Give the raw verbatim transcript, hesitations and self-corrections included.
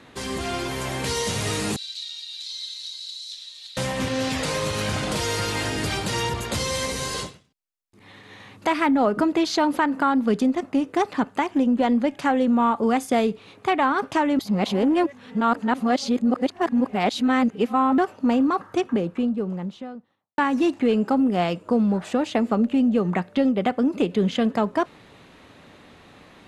Tại Hà Nội, công ty Sơn Fancon vừa chính thức ký kết hợp tác liên doanh với Callimore u ét a. Theo đó, Callimore sẽ nghiên nó nắp với một đất máy móc thiết bị chuyên dùng ngành sơn và dây chuyền công nghệ cùng một số sản phẩm chuyên dùng đặc trưng để đáp ứng thị trường sơn cao cấp.